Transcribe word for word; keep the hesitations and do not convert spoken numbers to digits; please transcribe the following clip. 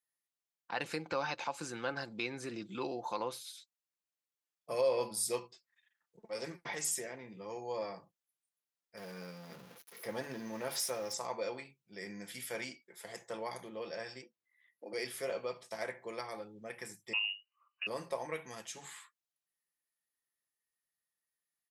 عارف انت واحد حافظ المنهج بينزل يدلقه وخلاص. اه اه بالظبط. وبعدين بحس يعني اللي هو آه كمان المنافسة صعبة قوي، لأن في فريق في حتة لوحده اللي هو الأهلي، وباقي الفرق بقى بتتعارك كلها على المركز التاني. لو أنت عمرك ما هتشوف